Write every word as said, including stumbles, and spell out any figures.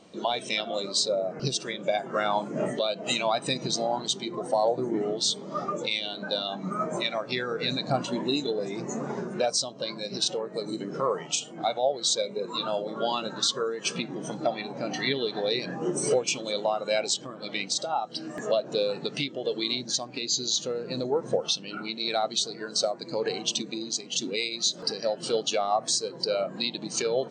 my family's uh, history and background. But, you know, I think as long as people follow the rules and um, and are here in the country legally, that's something that historically we've encouraged. I've always said that, you know, we want to discourage people from coming to the country illegally, and fortunately a lot of that is currently being stopped. But the, the people that we need in some cases to, in the workforce, I mean, we need obviously here in South Dakota H two Bs, H two As to help fill jobs that uh, need to be filled.